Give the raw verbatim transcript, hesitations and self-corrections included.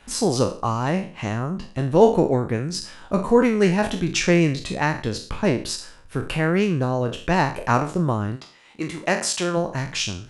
Muscles of eye, hand, and vocal organs accordingly have to be trained to act as pipes for carrying knowledge back out of the mind into external action.